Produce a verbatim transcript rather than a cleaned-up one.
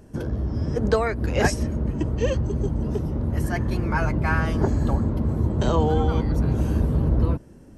Dork is... Es saking malaking dork. Oh.